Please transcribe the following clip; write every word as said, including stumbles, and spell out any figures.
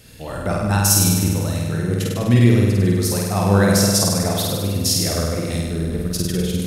or about not seeing people angry, which immediately to me was like, oh, we're going to set something up so that we can see everybody angry in different situations.